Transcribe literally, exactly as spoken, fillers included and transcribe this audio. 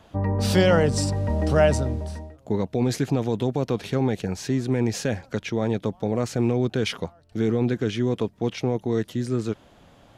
Кога помислив на водопадот од Хелмекен, се измени се, качувањето помраз е многу тешко. Верувам дека животот почнува кога ќе излезе